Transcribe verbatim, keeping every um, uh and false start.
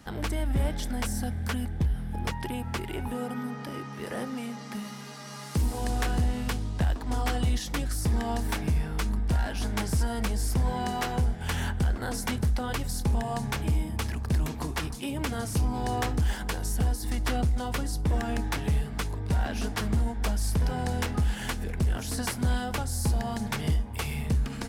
Там, где вечность сокрыта внутри перевернутой пирамиды. Ой, так мало лишних слов, ее куда же нас занесло? А нас никто не вспомнит друг другу и им назло. Нас разведет новый сбой, блин, куда же ты, ну постой. Вернешься, знаю, во сонме их